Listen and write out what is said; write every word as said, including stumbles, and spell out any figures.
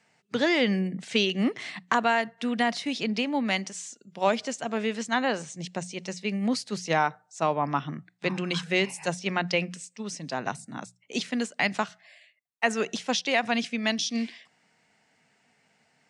Brillen fegen, aber du natürlich in dem Moment es bräuchtest, aber wir wissen alle, dass es nicht passiert, deswegen musst du es ja sauber machen, wenn oh, du nicht willst, dass jemand denkt, dass du es hinterlassen hast. Ich finde es einfach, also ich verstehe einfach nicht, wie Menschen